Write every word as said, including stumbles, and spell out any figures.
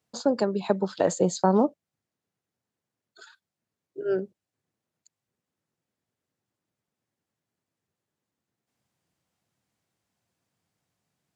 أصلًا كان بيحبه في الأساس، فاهمة؟ إمم.